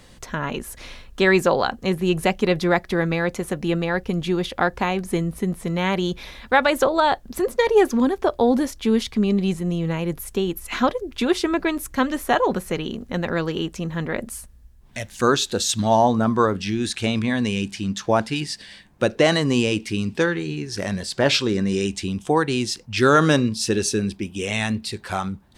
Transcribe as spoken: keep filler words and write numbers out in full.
ties. Gary Zola is the Executive Director Emeritus of the American Jewish Archives in Cincinnati. Rabbi Zola, Cincinnati is one of the oldest Jewish communities in the United States. How did Jewish immigrants come to settle the city in the early eighteen hundreds? At first, a small number of Jews came here in the eighteen twenties. But then in the eighteen thirties, and especially in the eighteen forties, German citizens began to come